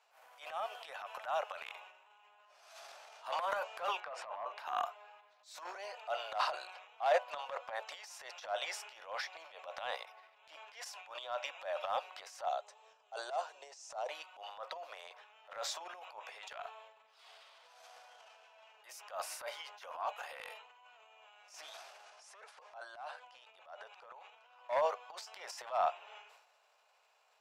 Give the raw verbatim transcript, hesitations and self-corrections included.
इनाम के हकदार बने। हमारा कल का सवाल था, सूरे अन-नहल आयत नंबर पैंतीस से चालीस की रोशनी में बताएं कि किस बुनियादी पैगाम के साथ अल्लाह ने सारी उम्मतों में रसूलों को भेजा। इसका सही जवाब है सी, सिर्फ अल्लाह की इबादत करो और उसके सिवा